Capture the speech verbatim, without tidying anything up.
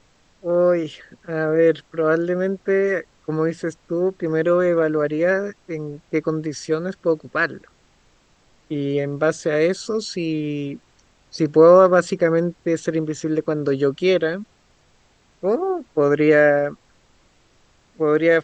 Uy, a ver, probablemente, como dices tú, primero evaluaría en qué condiciones puedo ocuparlo. Y en base a eso, si, si puedo básicamente ser invisible cuando yo quiera, o podría, podría